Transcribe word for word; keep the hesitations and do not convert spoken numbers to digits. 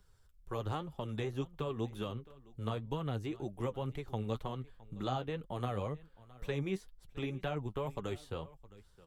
প্ৰধান সন্দেহযুক্ত লোকজন নব্য নাজী উগ্ৰপন্থী সংগঠন ব্লাড এণ্ড অনাৰৰ ফ্লেমিছ স্প্লিণ্টাৰ গোটৰ সদস্য।